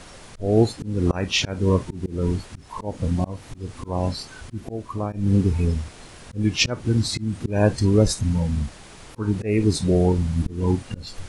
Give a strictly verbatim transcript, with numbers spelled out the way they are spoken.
Pause in the light shadow of the willows and crop a mouthful of grass before climbing the hill, and the chaplain seemed glad to rest a moment, for the day was warm and the road dusty.